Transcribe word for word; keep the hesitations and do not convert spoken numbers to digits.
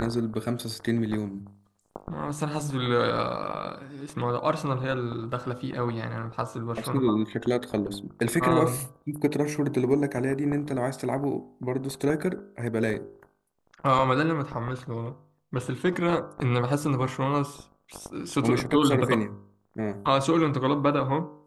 نازل بخمسة وستين مليون. آه، بس انا حاسس بال آه، اسمه ده ارسنال هي اللي داخله فيه قوي، يعني انا حاسس برشلونه. أرسنال شكلها تخلص. الفكرة بقى اه. في في كنت راشفورد اللي بقول لك عليها دي، إن أنت لو عايز تلعبه برضه سترايكر هيبقى لايق. اه، ما ده اللي متحمس له. بس الفكره ان بحس ان برشلونه س- س- ومش سوق هتخسر الانتقالات. رافينيا. اه اه، سوق الانتقالات بدأ اهو.